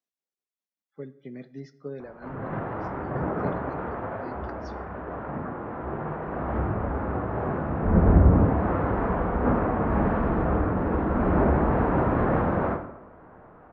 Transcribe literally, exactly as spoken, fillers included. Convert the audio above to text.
Fue el primer disco de la banda precisamente retiró Michael Sweet.